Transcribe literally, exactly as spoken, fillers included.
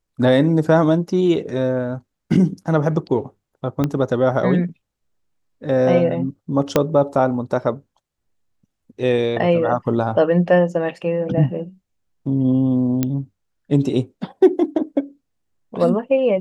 لان فاهم انت. آه انا بحب الكوره فكنت بتابعها قوي. امم. ايوه، آه ايوه. ماتشات بقى بتاع المنتخب، آه بتابعها ايوه. كلها. طب انت زملكاوي ولا اهلاوي؟ مم، انت ايه؟ والله